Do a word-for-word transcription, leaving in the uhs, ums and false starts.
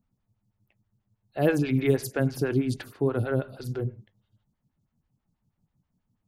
As Lydia Spencer reached for her husband.